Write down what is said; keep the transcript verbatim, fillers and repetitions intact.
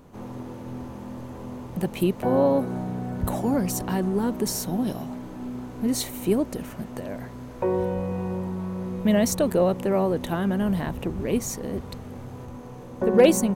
The people, of course, I love the soil. I just feel different there. I mean, I still go up there all the time. I don't have to race it. The racing